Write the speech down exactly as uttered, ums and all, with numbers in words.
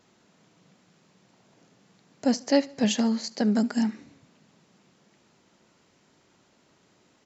поставь пожалуйста бг